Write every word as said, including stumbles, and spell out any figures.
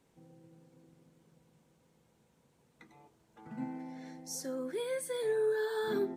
So is it wrong